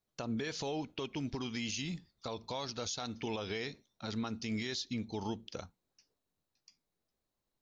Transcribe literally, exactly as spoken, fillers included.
També fou tot un prodigi que el cos de Sant Oleguer es mantingués incorrupte.